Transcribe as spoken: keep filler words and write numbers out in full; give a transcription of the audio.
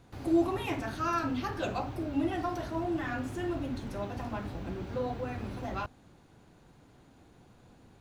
กูก็ไม่อยากจะข้ามถ้าเกิดว่ากูไม่ได้ต้องไปเข้าห้องน้ำซึ่งมันเป็นกิจวัตรประจำวันของมนุษย์โลกเว้ยมึงเข้าใจปะ